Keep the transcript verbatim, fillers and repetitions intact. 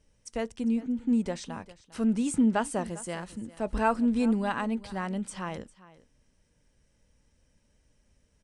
Es fällt genügend Niederschlag. Von diesen Wasserreserven verbrauchen wir nur einen kleinen Teil.